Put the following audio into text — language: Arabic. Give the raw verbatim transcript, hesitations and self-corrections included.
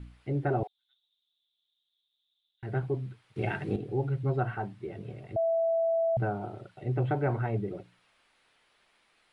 انت لو هتاخد يعني وجهة نظر حد، يعني انت انت مشجع محايد دلوقتي،